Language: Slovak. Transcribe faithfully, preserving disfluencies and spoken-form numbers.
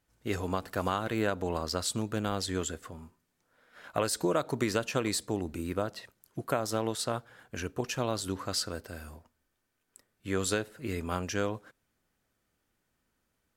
Jeho matka Mária bola zasnúbená s Jozefom. Ale skôr ako by začali spolu bývať, ukázalo sa, že počala z Ducha Svätého. Jozef, jej manžel,